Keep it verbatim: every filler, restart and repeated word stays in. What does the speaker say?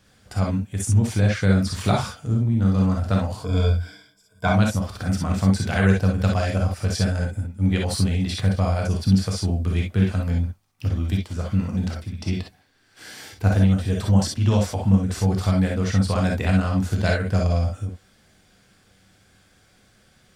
haben, jetzt nur Flash wäre dann zu flach irgendwie, ne, sondern man hat dann auch äh, damals noch ganz am Anfang zu Director mit dabei gehabt, weil es ja irgendwie auch so eine Ähnlichkeit war, also zumindest was so Bewegtbild anging, also bewegte Sachen und Interaktivität. Da hat dann jemand wie der Thomas Biedorf auch immer mit vorgetragen, der in Deutschland so einer der Namen für Director war.